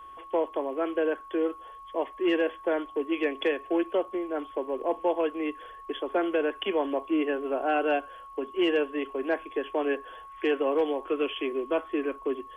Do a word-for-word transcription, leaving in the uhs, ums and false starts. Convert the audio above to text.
tartam az emberektől, és azt éreztem, hogy igen, kell folytatni, nem szabad abba hagyni, és az emberek ki vannak éhezve erre, hogy érezzék, hogy nekik is van, például a roma közösségről beszélek, hogy